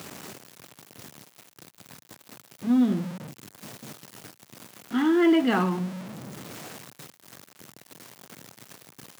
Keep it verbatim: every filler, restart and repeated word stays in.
Hum. Ah, legal.